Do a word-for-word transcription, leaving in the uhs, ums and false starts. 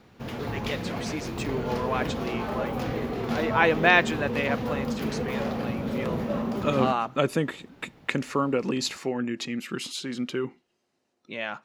when they get to season two of Overwatch League. Like, I, I imagine that they have plans to expand the playing field. Uh, uh, I think c confirmed at least four new teams for season two. Yeah.